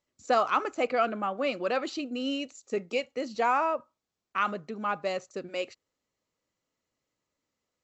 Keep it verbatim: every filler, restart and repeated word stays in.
So I'm going to take her under my wing. Whatever she needs to get this job, I'm going to do my best to make